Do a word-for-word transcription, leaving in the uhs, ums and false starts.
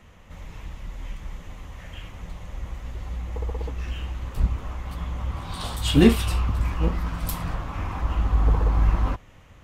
Lift.